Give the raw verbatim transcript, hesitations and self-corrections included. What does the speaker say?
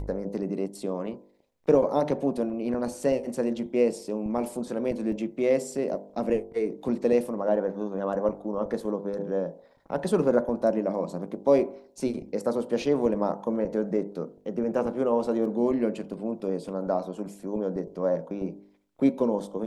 esattamente le direzioni, però anche appunto in un'assenza del G P S, un malfunzionamento del G P S, avrei col telefono magari avrei potuto chiamare qualcuno anche solo per, anche solo per raccontargli la cosa, perché poi sì, è stato spiacevole, ma come ti ho detto, è diventata più una cosa di orgoglio a un certo punto, e sono andato sul fiume e ho detto, eh, qui, qui conosco,